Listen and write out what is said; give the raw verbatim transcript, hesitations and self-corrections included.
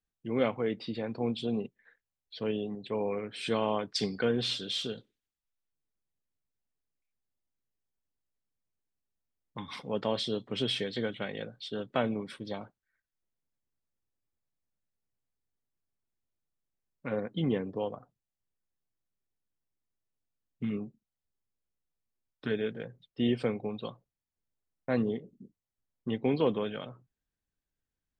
永远会提前通知你，所以你就需要紧跟时事。嗯，我倒是不是学这个专业的，是半路出家。嗯，一年多吧。嗯，对对对，第一份工作。那你你工作多久了？